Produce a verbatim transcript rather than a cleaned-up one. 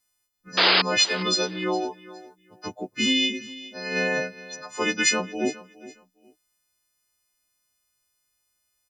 Nós temos ali o, o tucupi, é, a folha do jambu.